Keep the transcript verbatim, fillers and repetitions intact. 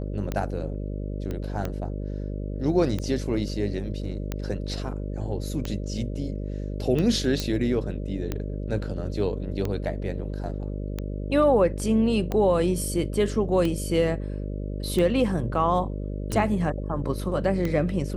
那么大的就是看法。如果你接触了一些人品很差，然后素质极低，同时学历又很低的人，那可能就你就会改变这种看法。因为我经历过一些接触过一些学历很高、家庭条件很不错，但是人品素